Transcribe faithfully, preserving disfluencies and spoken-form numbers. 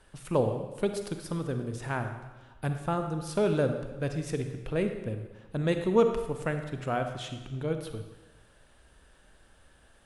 the floor, Fritz took some of them in his hand and found them so limp that he said he could plait them and make a whip for Frank to drive the sheep and goats with.